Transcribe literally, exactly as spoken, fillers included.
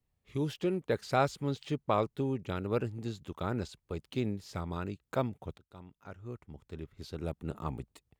ہیوسٹن، ٹیکساسس منٛز چھِ پالتو جانورن ہٕنٛدِس دُکانس پٔتۍ کِنۍ سامانٕک کم کھۄتہٕ کم ارہأٹھ مُختٔلِف حِصہٕ لبنہٕ آمٕتۍ۔